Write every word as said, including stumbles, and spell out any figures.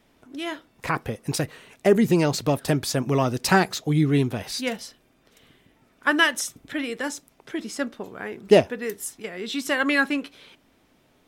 Yeah. Cap it and say everything else above ten percent will either tax or you reinvest. Yes. And that's pretty, that's pretty simple, right? Yeah. But it's, yeah, as you said, I mean, I think